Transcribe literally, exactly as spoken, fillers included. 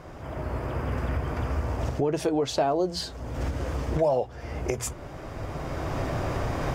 What if it were salads? Well, it's